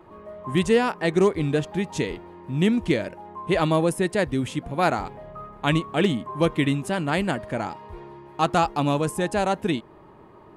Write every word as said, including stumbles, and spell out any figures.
Vijaya agro इंडस्ट्रीजचे निमकेअर हे अमावस्येच्या दिवशी फवारा आणि अळी व किडींचा नायनाट करा। आता अमावस्येच्या रात्री